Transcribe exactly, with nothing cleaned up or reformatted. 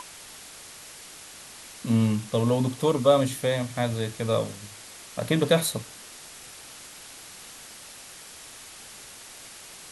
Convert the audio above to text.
امم طب لو دكتور بقى مش فاهم حاجة زي كده أو... أكيد بتحصل.